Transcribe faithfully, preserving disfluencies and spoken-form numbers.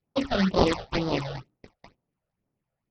Cantor espanyol.